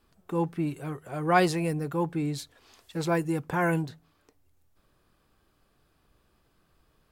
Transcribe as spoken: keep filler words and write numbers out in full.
gopi uh, arising in the gopis, just like the apparent